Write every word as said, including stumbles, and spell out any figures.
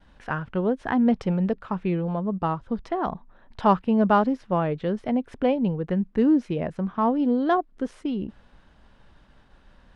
Afterwards, I met him in the coffee room of a Bath hotel, talking about his voyages and explaining with enthusiasm how he loved the sea.